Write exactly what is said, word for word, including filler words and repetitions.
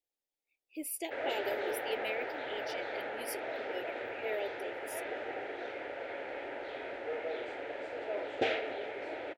His stepfather was the American agent and music promoter Harold Davison.